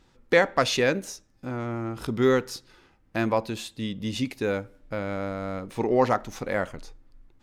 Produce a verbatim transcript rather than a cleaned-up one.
per patiënt uh, gebeurt en wat dus die, die ziekte uh, veroorzaakt of verergert.